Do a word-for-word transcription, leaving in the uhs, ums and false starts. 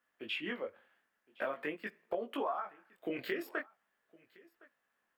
efetiva, ela tem que pontuar com que expectativa